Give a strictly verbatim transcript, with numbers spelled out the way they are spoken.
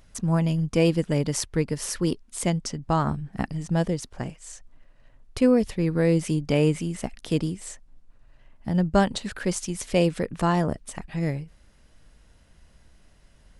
This morning, David laid a sprig of sweet, scented balm at his mother's place, two or three rosy daisies at Kitty's, and a bunch of Christy's favorite violets at hers.